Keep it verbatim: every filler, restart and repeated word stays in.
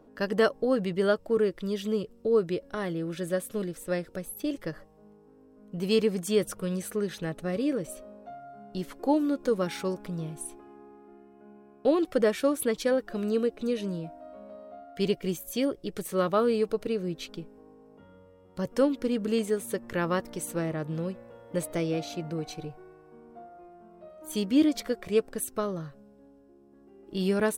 Когда обе белокурые княжны, обе Али уже заснули в своих постельках, дверь в детскую неслышно отворилась, и в комнату вошел князь. Он подошел сначала к мнимой княжне, перекрестил и поцеловал ее по привычке. Потом приблизился к кроватке своей родной, настоящей дочери. Сибирочка крепко спала. Ее раскрытые